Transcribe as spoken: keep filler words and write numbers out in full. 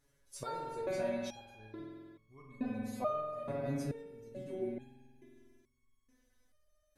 Zwei dieser kleinen Stadtviertel wurden in einem Fall einem einzelnen Individuum